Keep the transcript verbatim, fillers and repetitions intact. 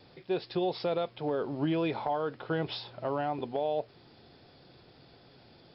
Get this tool set up to where it really hard crimps around the ball.